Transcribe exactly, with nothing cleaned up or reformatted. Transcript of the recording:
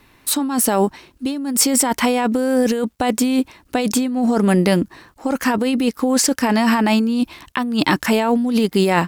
समाजाव बे मोनसे जाथायाबो रोबबादि बायदि महर मोनदों। हरखाबै बेखौ सोखानो हानायनि आंनि आखायाव मुलि गैया।